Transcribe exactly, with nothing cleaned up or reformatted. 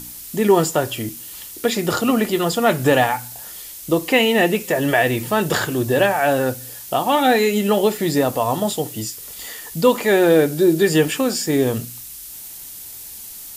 ديروا ان ستاتيو باش يدخلوه ليكيب ناسيونال الدراع. دونك كاين هذيك تاع المعرفه ندخلوا دراع لا ils l'ont refusé apparemment son fils. Donc euh, deux, deuxième chose c'est